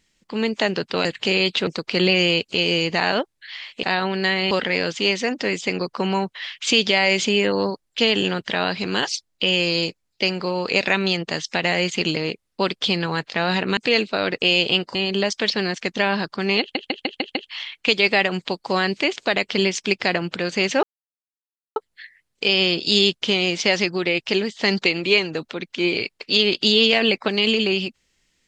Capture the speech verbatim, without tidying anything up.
Comentando todo el que he hecho, todo que le he dado a una de correos y eso, entonces tengo como, si ya he decidido que él no trabaje más, eh, tengo herramientas para decirle por qué no va a trabajar más. Pide el favor eh, en con las personas que trabaja con él, que llegara un poco antes para que le explicara un proceso eh, y que se asegure de que lo está entendiendo, porque, y, y hablé con él y le dije,